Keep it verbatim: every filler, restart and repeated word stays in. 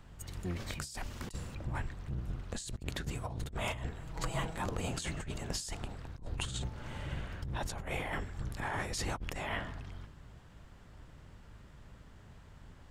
Except one to speak to the old man. Liang and Liang's retreat in the singing bowls. That's over here. Uh, is he up there?